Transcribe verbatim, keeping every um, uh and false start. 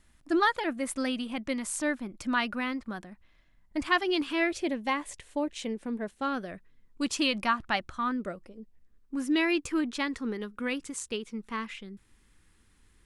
The mother of this lady had been a servant to my grandmother, and having inherited a vast fortune from her father, which he had got by pawnbroking, was married to a gentleman of great estate and fashion.